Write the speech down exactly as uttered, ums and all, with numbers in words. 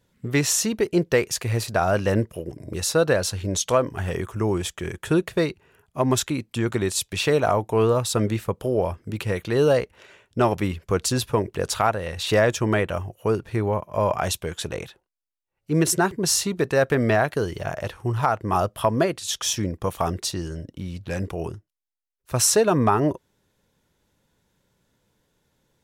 Hvis Sibbe en dag skal have sit eget landbrug, ja, så er det altså hendes drøm at have økologisk kødkvæg og måske dyrke lidt specialafgrøder, som vi forbrugere vi kan have glæde af, når vi på et tidspunkt bliver træt af cherrytomater, rødpeber og icebergsalat. I min snak med Sibbe, der bemærkede jeg, at hun har et meget pragmatisk syn på fremtiden i landbruget. For selvom mange